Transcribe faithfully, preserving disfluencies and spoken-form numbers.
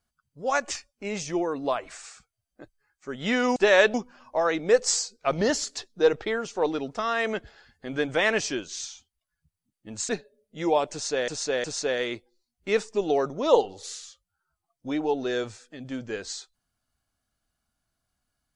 What is your life? For you, instead, are a mist, a mist that appears for a little time and then vanishes. Instead, you ought to say, to say, to say, if the Lord wills, we will live and do this